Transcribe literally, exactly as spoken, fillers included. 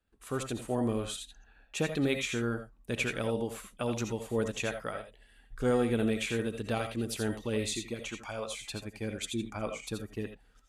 first and foremost, check to make sure that you're eligible eligible for the check ride. Clearly going to make sure that the documents are in place. You've got your pilot certificate or student pilot certificate